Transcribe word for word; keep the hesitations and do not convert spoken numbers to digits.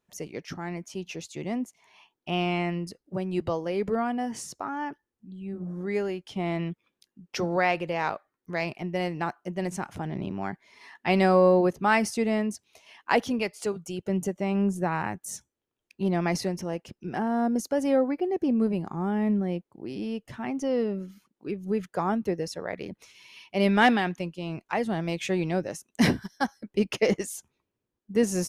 that you're trying to teach your students. And when you belabor on a spot, you really can drag it out, right? And then it not and then it's not fun anymore. I know with my students, I can get so deep into things that, you know, my students are like, uh, Miss Buzzy, are we going to be moving on? Like, we kind of, we've, we've gone through this already. And in my mind, I'm thinking, I just want to make sure you know this because this is